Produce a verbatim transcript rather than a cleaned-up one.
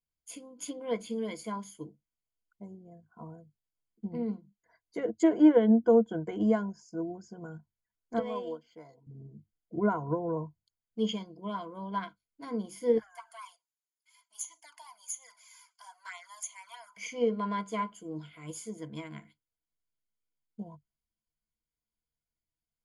清清热清热消暑。可以啊，好啊。嗯，嗯就就一人都准备一样食物是吗？那么我对，选古老肉咯。你选古老肉啦，那你是大概你是大概你是呃买了材料去妈妈家煮还是怎么样啊？哇，